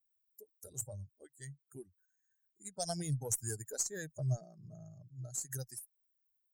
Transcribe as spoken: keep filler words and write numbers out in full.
Τέλος πάντων, οκ, okay, cool. Είπα να μην μπω στη διαδικασία, είπα να, να, να συγκρατηθεί